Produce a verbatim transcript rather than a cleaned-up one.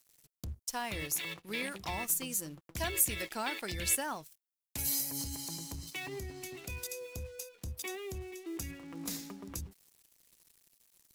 Tires, rear all season. Come see the car for yourself.